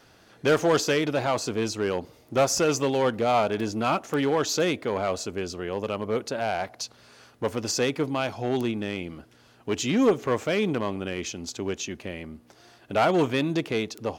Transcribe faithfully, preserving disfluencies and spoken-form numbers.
Therefore say to the house of Israel, thus says the Lord God, it is not for your sake, O house of Israel, that I am about to act, but for the sake of my holy name, which you have profaned among the nations to which you came. And I will vindicate the